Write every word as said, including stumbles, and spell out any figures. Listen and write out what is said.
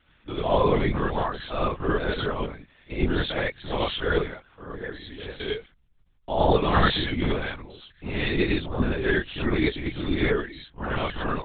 The following remarks of Professor Owen in respect to Australia are very suggestive. All of our studio animals, and it is one of their curious peculiarities, are nocturnal.